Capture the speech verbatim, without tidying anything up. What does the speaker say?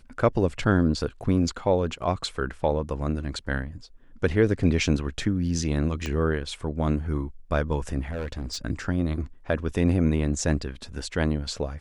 A couple of terms at Queen's College, Oxford followed the London experience, but here the conditions were too easy and luxurious for one who, by both inheritance and training, had within him the incentive to the strenuous life.